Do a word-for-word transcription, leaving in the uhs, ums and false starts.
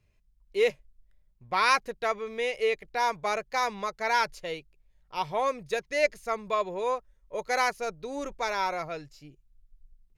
एह, बाथटबमे एकटा बड़का मकड़ा छैक आ हम जतेक सम्भव हो ओकरासँ दूर पड़ा रहल छी।